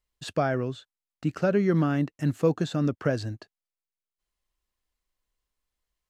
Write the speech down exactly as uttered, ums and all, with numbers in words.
spirals, declutter your mind and focus on the present.